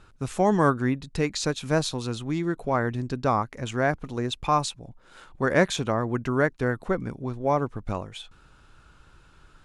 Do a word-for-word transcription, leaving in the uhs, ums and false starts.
The former agreed to take such vessels as we required into dock as rapidly as possible, where Exodar would direct their equipment with water propellers.